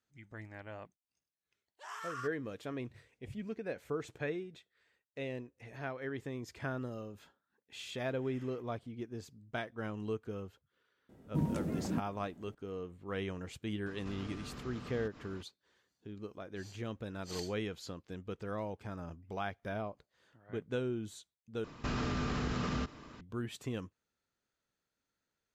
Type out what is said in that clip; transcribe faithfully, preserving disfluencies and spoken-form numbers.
you bring that up. Oh, very much. I mean, if you look at that first page and how everything's kind of shadowy, look like you get this background look of, of or this highlight look of Rey on her speeder, and then you get these three characters who look like they're jumping out of the way of something, but they're all kind of blacked out. Right. But those, the Bruce Timm,